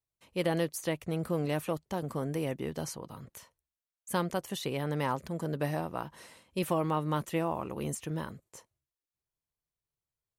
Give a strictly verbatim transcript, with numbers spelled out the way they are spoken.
i den utsträckning Kungliga flottan kunde erbjuda sådant, samt att förse henne med allt hon kunde behöva i form av material och instrument.